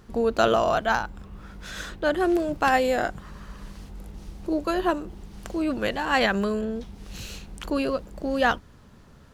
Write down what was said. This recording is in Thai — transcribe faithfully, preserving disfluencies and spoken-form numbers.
กูตลอดอะแล้วถ้ามึงไปอะกูก็ทำกูอยู่ไม่ได้อะมึงกูอยู่กูอยาก